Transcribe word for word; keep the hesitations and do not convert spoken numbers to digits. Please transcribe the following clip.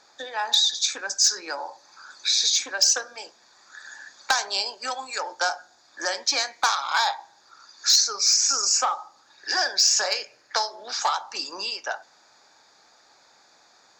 虽然失去了自由，失去了生命，但您拥有的人间大爱是世上任谁都无法比拟的。